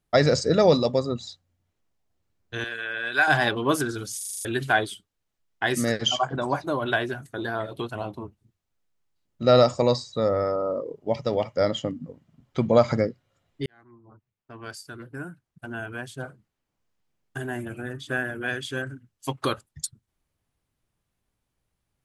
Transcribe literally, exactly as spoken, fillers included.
عايز اسئله ولا بازلز؟ آه لا، هيبقى بازلز بس اللي انت عايزه. عايز تخليها ماشي. واحدة واحدة ولا عايزها تخليها توتال على طول؟ لا لا خلاص، آه، واحده واحده يعني عشان تبقى رايحه جايه. يا عم طب استنى كده. انا يا باشا، انا يا باشا يا باشا فكرت.